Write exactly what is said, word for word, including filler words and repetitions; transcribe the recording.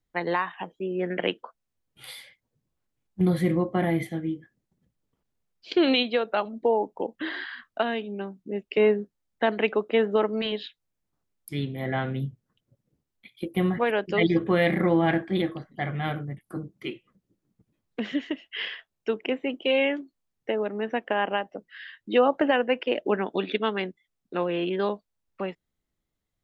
relaja así bien rico. No sirvo para esa vida. Ni yo tampoco. Ay, no, es que es tan rico que es dormir. Dímelo a mí. Es que qué más Bueno, quisiera tú, yo poder robarte y acostarme a dormir contigo. tú que sí que te duermes a cada rato. Yo a pesar de que, bueno, últimamente lo he ido pues